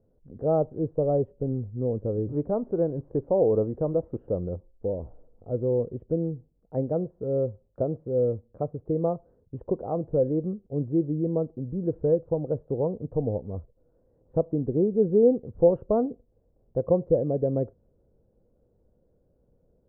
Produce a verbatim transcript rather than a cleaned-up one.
Graz, Österreich, bin nur unterwegs. Wie kamst du denn ins T V oder wie kam das zustande? Boah, also ich bin ein ganz, äh, ganz äh, krasses Thema. Ich gucke Abenteuerleben und sehe, wie jemand in Bielefeld vorm Restaurant einen Tomahawk macht. Ich habe den Dreh gesehen im Vorspann. Da kommt ja immer der Mike